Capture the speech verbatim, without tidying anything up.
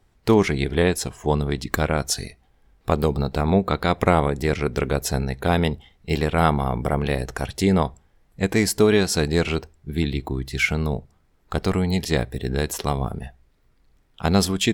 тоже является фоновой декорацией, подобно тому, как оправа держит драгоценный камень или рама обрамляет картину. Эта история содержит великую тишину, которую нельзя передать словами. Она звучит